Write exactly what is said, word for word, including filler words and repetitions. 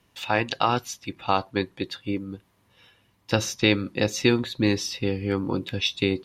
Fine Arts Department betrieben, das dem Erziehungsministerium untersteht.